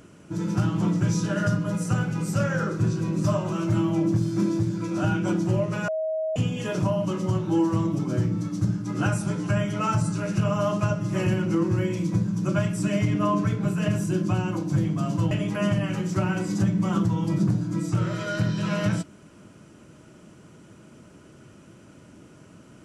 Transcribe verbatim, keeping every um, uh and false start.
I'm a fisherman's son, sir, fishing's all I know. I got four men at home and one more on the way. Last week Meg lost her job at the cannery. The bank say I'll repossess if I don't pay my loan. Any man who tries to take my boat, sir,